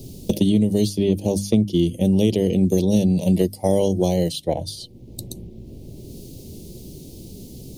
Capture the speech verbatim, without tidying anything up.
at the University of Helsinki and later in Berlin under Karl Weierstrass.